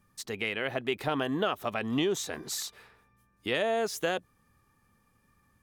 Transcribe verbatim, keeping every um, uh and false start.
investigator had become enough of a nuisance. Yes, that